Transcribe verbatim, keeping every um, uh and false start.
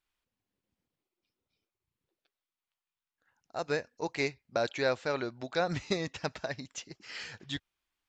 Ah ben, ok. Bah tu as offert le bouquin, mais t'as pas été. Du coup.